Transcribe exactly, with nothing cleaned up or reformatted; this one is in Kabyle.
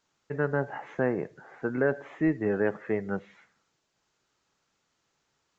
Wrida n At Qasi Muḥ tella tessidir iɣef-nnes.